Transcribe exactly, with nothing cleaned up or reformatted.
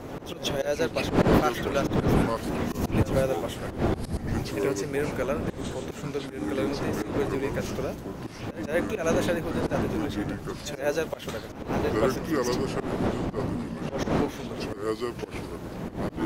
ছয় হাজার পাঁচশো টাকা চলে আসছে, ছয় হাজার পাঁচশো টাকা। এটা হচ্ছে মেরুন কালার, কত সুন্দর মেরুন কালারের মধ্যে সিলভার জুয়েলারি কাজ করা। যারা একটু আলাদা শাড়ি খুঁজছেন তাদের জন্য সেটা ছয় হাজার পাঁচশো টাকা, হান্ড্রেড পার্সেন্ট খুব সুন্দর, ছয় হাজার পাঁচশো টাকা।